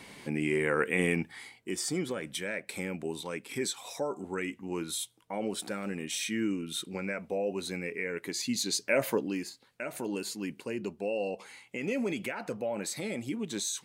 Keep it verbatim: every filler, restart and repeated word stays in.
in the air, and it seems like Jack Campbell's, like, his heart rate was almost down in his shoes when that ball was in the air, because he's just effortless, effortlessly played the ball. And then when he got the ball in his hand, he would just